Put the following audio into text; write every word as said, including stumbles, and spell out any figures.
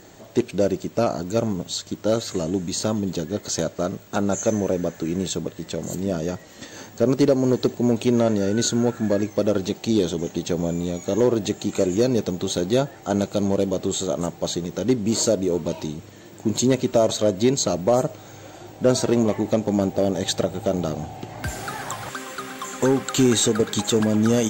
tips dari kita agar kita selalu bisa menjaga kesehatan anakan murai batu ini Sobat Kicau Mania ya. Karena tidak menutup kemungkinan ya, ini semua kembali pada rezeki ya Sobat Kicau Mania. Kalau rezeki kalian ya tentu saja anakan murai batu sesak napas ini tadi bisa diobati. Kuncinya kita harus rajin, sabar, dan sering melakukan pemantauan ekstra ke kandang. Oke Sobat Kicau Mania,